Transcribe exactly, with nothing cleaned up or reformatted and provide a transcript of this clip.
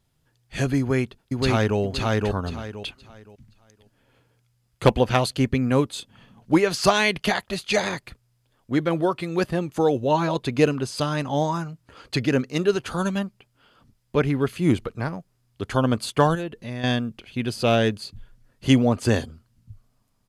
heavyweight title, title tournament. Couple of housekeeping notes. We have signed Cactus Jack. We've been working with him for a while to get him to sign on, to get him into the tournament, but he refused. But now the tournament started, and he decides he wants in.